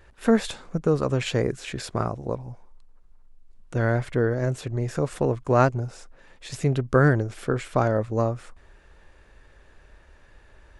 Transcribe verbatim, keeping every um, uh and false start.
First, with those other shades, she smiled a little. Thereafter answered me so full of gladness, she seemed to burn in the first fire of love.